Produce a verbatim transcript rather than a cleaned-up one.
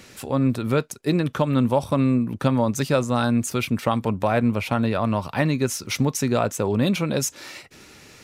und wird in den kommenden Wochen, können wir uns sicher sein, zwischen Trump und Biden wahrscheinlich auch noch einiges schmutziger, als er ohnehin schon ist.